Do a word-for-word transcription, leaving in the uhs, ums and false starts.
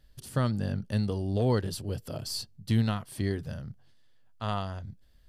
from them, and the Lord is with us. Do not fear them. Um,